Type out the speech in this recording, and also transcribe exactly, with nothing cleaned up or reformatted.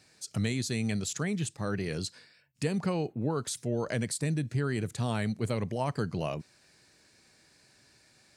It's amazing, and the strangest part is, Demko works for an extended period of time without a blocker glove.